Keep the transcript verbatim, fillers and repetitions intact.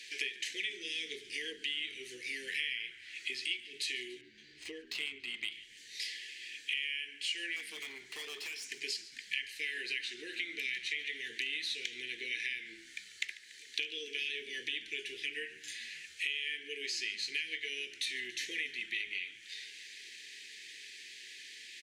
that twenty log of R B over R A is equal to fourteen D B. And sure enough, I can probably test that this amplifier is actually working by changing R B, so I'm going to go ahead and double the value of R B, put it to one hundred, and what do we see? So now we go up to twenty D B gain.